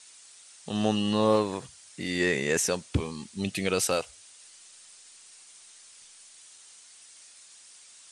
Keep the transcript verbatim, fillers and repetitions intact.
um mundo novo e é, é sempre muito engraçado.